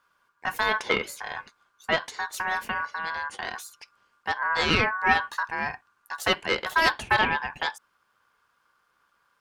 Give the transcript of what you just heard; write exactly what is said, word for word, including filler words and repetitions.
If I taste it, that takes away from human interest. But no red pepper, except if I get rid of it,